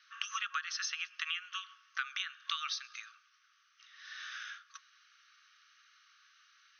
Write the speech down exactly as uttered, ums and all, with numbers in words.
octubre parece seguir teniendo también todo el sentido.